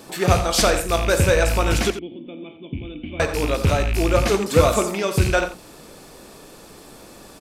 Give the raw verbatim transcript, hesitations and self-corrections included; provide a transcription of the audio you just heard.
Wir hatten nach Scheißen, mach besser erstmal einen Stück und dann mach noch mal einen zweiten oder drei oder irgendwas von mir aus in deinem